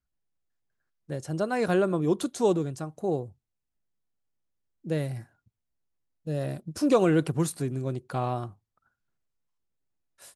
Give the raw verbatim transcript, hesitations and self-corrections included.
네, 잔잔하게 가려면 요트 투어도 괜찮고, 네, 네, 풍경을 이렇게 볼 수도 있는 거니까.